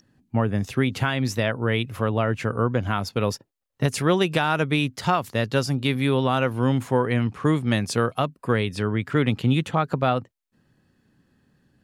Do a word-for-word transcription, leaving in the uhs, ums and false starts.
more than three times that rate for larger urban hospitals. That's really got to be tough. That doesn't give you a lot of room for improvements or upgrades or recruiting. Can you talk about